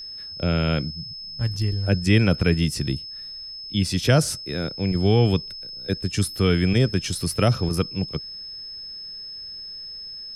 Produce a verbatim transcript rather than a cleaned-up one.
э, отдельно. отдельно от родителей. И сейчас э, у него вот это чувство вины, это чувство страха, ну, как